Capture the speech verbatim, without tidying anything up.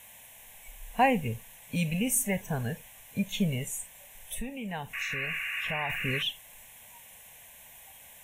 Haydi iblis ve tanık ikiniz tüm inatçı, kafir,